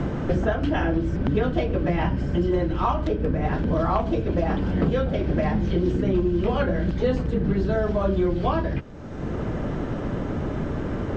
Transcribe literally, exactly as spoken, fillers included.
Sometimes he'll take a bath and then I'll take a bath, or I'll take a bath and he'll take a bath in the same water just to preserve on your water.